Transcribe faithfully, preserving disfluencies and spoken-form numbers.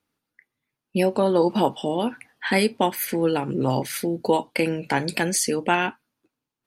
有個老婆婆喺薄扶林羅富國徑等緊小巴